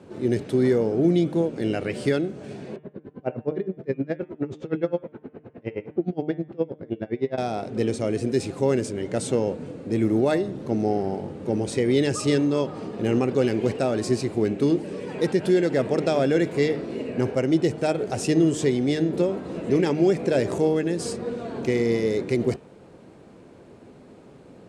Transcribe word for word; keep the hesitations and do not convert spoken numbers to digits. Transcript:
y un estudio único en la región para poder entender no solo eh, un momento en la vida de los adolescentes y jóvenes, en el caso del Uruguay, como, como se viene haciendo en el marco de la encuesta de adolescencia y juventud. Este estudio lo que aporta valor es que nos permite estar haciendo un seguimiento de una muestra de jóvenes que, que encuestamos.